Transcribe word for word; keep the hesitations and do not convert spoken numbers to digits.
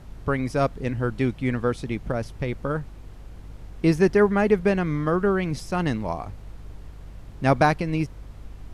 brings up in her Duke University Press paper is that there might have been a murdering son-in-law. Now, back in these